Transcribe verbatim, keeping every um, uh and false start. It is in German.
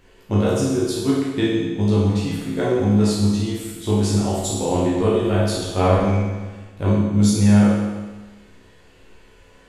Und dann sind wir zurück in unser Motiv gegangen, um das Motiv so ein bisschen aufzubauen, die Dolly reinzutragen. Da müssen ja